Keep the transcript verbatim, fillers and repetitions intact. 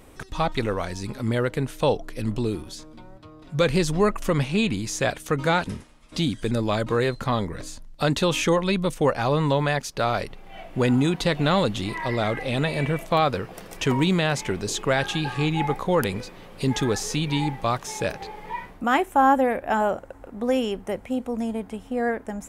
popularizing American folk and blues. But his work from Haiti sat forgotten deep in the Library of Congress until shortly before Alan Lomax died, when new technology allowed Anna and her father to remaster the scratchy Haiti recordings into a C D box set. My father uh, believed that people needed to hear them